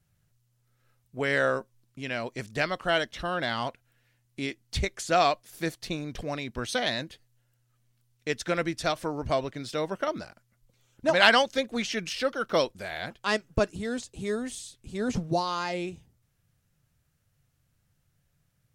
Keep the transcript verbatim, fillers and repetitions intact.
where, you know, if Democratic turnout, it ticks up fifteen, twenty percent, it's going to be tough for Republicans to overcome that. No, I mean, I don't think we should sugarcoat that. I'm, but here's here's here's why